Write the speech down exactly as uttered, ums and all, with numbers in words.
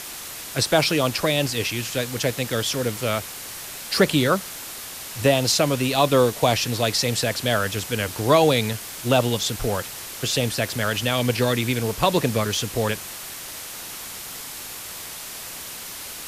especially on trans issues, which I think are sort of uh, trickier than some of the other questions like same-sex marriage. There's been a growing level of support for same-sex marriage. Now a majority of even Republican voters support it.